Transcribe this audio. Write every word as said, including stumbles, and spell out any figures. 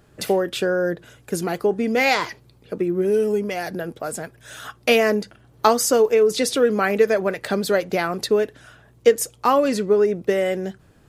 tortured, because Michael will be mad. He'll be really mad and unpleasant. And also, it was just a reminder that when it comes right down to it, it's always really been